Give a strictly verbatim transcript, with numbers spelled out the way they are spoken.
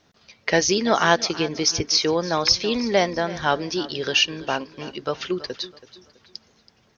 Casinoartige Investitionen aus vielen Ländern haben die irischen Banken überflutet.